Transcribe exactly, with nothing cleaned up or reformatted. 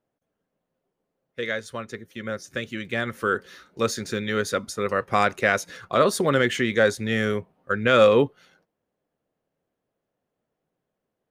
Hey guys, just want to take a few minutes to thank you again for listening to the newest episode of our podcast. I also want to make sure you guys knew or know